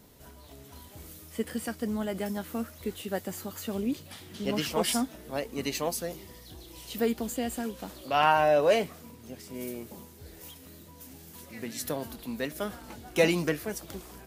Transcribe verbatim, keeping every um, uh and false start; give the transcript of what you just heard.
C'est très certainement la dernière fois que tu vas t'asseoir sur lui, dimanche prochain. Il y a des chances. Ouais, il y a des chances, ouais. Tu vas y penser à ça ou pas? Bah ouais, c'est une belle histoire, toute une belle fin. Caler une belle fin surtout.